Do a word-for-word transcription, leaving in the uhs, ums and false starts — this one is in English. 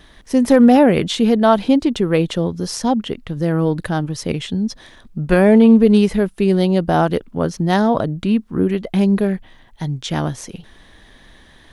Since her marriage, she had not hinted to Rachel of the subject of their old conversations. Burning beneath her feeling about it was now a deep-rooted anger and jealousy.